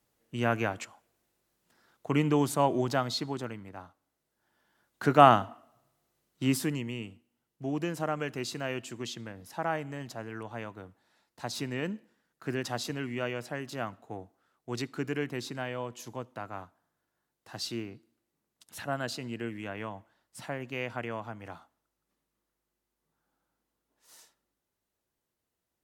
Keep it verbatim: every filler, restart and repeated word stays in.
이야기하죠. 고린도후서 오 장 십오 절입니다. 그가 예수님이 모든 사람을 대신하여 죽으심을 살아있는 자들로 하여금 다시는 그들 자신을 위하여 살지 않고 오직 그들을 대신하여 죽었다가 다시 살아나신 이를 위하여 살게 하려 함이라.